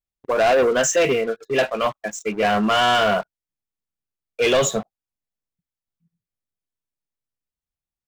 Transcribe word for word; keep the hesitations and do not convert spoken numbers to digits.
temporada de una serie, no sé si la conozcas, se llama El Oso.